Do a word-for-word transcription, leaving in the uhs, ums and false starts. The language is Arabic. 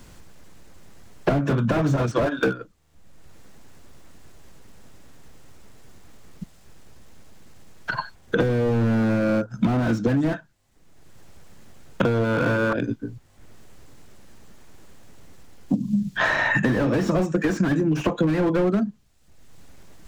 انت بتدعبس على سؤال. آه معنا اسبانيا. آه الاس قصدك اسم قديم مشتق من ايه وجو ده؟